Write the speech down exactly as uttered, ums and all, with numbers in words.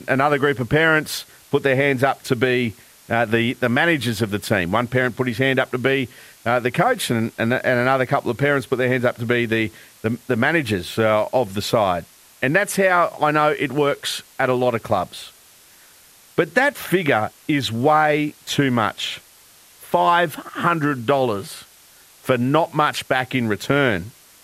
Another group of parents put their hands up to be uh, the, the managers of the team. One parent put his hand up to be uh, the coach, and, and and another couple of parents put their hands up to be the, the, the managers uh, of the side. And that's how I know it works at a lot of clubs. But that figure is way too much. five hundred dollars for not much back in return.